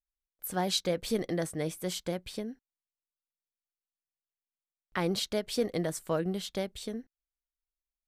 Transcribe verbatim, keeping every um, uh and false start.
Zwei Stäbchen in das nächste Stäbchen. Ein Stäbchen in das folgende Stäbchen.